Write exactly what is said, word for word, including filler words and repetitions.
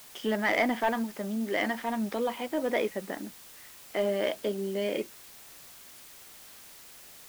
لما لقينا فعلا مهتمين، لقينا فعلا بنطلع حاجة بدأ يصدقنا. آه ال-